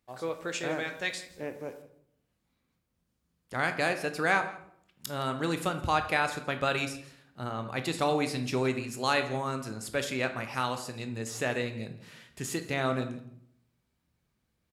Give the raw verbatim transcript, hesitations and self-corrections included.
Awesome. Cool. Appreciate uh, it, man. Thanks. Uh, but. All right, guys, that's a wrap. Um, really fun podcast with my buddies. Um, I just always enjoy these live ones, and especially at my house and in this setting, and to sit down and